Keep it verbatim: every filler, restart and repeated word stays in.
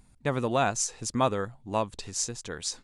Nevertheless, his mother loved his sisters.